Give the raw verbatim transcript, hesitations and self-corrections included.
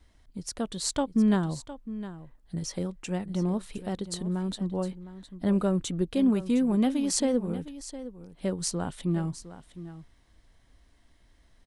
It's got to stop it's now. To stop now. And as Hale dragged him off, he added to the mountain boy, and I'm going to begin with you whenever you say the word. Hale was laughing now.